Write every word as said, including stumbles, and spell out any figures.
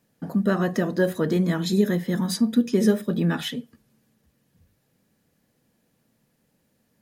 Un comparateur d'offres d'énergie référençant toutes les offres du marché.